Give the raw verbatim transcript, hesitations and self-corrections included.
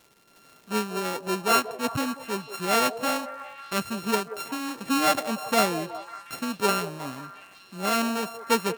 We, were, we walked with him through Jericho, where he healed, two, healed and saved two blind men. One was physically